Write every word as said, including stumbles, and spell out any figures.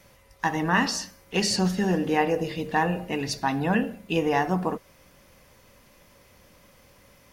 Además, es socio del diario digital El Español, ideado por